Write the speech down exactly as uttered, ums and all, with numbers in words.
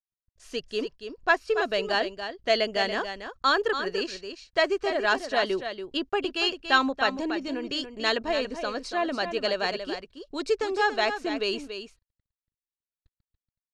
సిక్కిం, పశ్చిమ బెంగాల్, తెలంగాణ, ఆంధ్రప్రదేశ్ తదితర రాష్ట్రాలు ఇప్పటికే తాము పద్దెనిమిది నుండి నలభై ఐదు సంవత్సరాల మధ్య గల వారికి ఉచితంగా వ్యాక్సిన్ వేయిస్తున్నాయి.